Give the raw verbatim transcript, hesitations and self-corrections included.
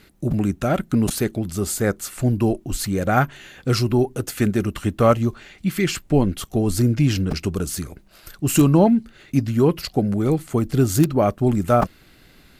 O militar, que no século dezassete fundou o Ceará, ajudou a defender o território e fez ponte com os indígenas do Brasil. O seu nome e de outros como ele foi trazido à atualidade.